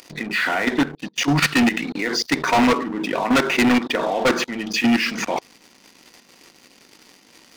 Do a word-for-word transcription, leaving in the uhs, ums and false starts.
entscheidet die zuständige Ärztekammer über die Anerkennung der arbeitsmedizinischen Fachrichtung.